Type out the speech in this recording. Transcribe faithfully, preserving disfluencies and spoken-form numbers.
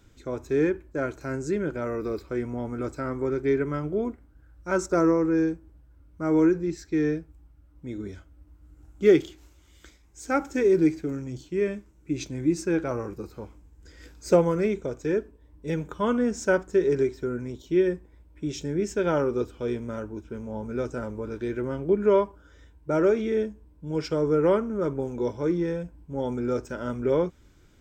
کاتب در تنظیم قراردادهای معاملات اموال غیر منقول از قرار مواردی است که میگویم. یک، ثبت الکترونیکی پیشنویس قراردادها. سامانه کاتب امکان ثبت الکترونیکی پیشنویس قراردادهای مربوط به معاملات اموال غیر منقول را برای مشاوران و بنگاه‌های معاملات املاک